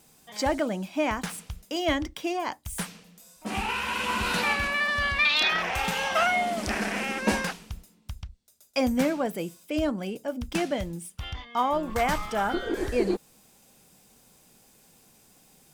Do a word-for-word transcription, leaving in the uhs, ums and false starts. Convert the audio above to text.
juggling hats and cats. And there was a family of gibbons, all wrapped up in